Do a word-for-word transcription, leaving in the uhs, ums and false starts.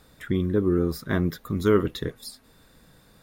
between Liberals and Conservatives.